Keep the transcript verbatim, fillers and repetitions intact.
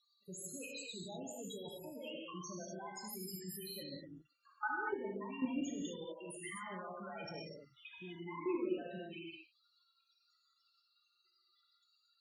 The switch to raise the door fully until it latches into position. Only the main entry door is power operated. Now manually opening